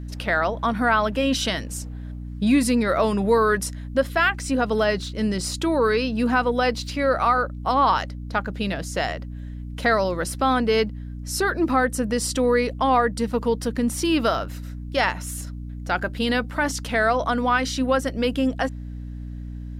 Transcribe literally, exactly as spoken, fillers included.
Carol on her allegations. Using your own words, the facts you have alleged in this story you have alleged here are odd, Tacopino said. Carol responded, certain parts of this story are difficult to conceive of. Yes. Tacopina pressed Carol on why she wasn't making a